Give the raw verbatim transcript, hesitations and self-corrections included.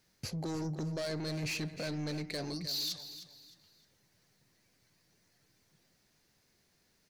Gold to buy many sheep and many camels.